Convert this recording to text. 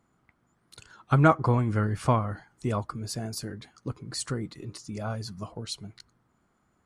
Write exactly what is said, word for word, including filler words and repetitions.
"I'm not going very far," the alchemist answered, looking straight into the eyes of the horseman.